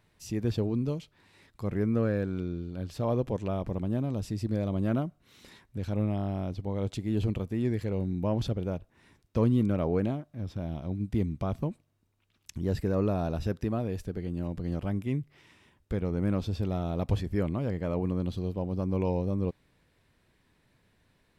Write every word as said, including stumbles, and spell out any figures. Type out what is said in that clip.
siete segundos corriendo el, el sábado por la, por la mañana, a las seis y media de la mañana. Dejaron a, supongo que a los chiquillos un ratillo y dijeron, vamos a apretar. Toñi, enhorabuena, o sea, un tiempazo. Y has quedado la, la séptima de este pequeño, pequeño ranking, pero de menos es la, la posición, ¿no? Ya que cada uno de nosotros vamos dándolo, dándolo.